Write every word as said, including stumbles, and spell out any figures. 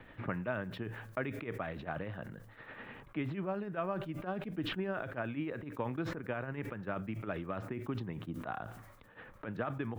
फंडां 'च अड़िके पाए जा रहे हैं। केजरीवाल ने दावा किया कि पिछलियां अकाली और कांग्रेस सरकारां ने पंजाब की भलाई वास्ते कुछ नहीं किया। पंजाब के